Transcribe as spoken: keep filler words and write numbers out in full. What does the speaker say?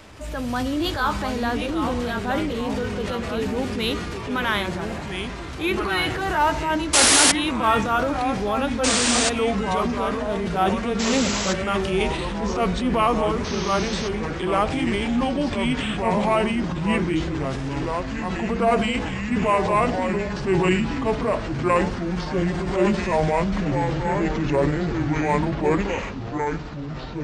इस महीने का पहला दिन दुनिया भर में ईद उल फितर के रूप में मनाया जाता है। ईद को लेकर राजधानी पटना के बाजारों की रौनक बढ़ गई है। लोग जमकर खरीदारी कर रहे हैं। पटना के सब्जी बाग और फुलवारी शरीफ इलाके में लोगों की भारी भीड़ देखी जा रही है। आपको बता दें कि बाजार के लोग सेवई, कपड़ा, ड्राई फ्रूट सहित कई सामान खरीदते देखे जा रहे हैं। दुकानों पर ड्राई फ्रूट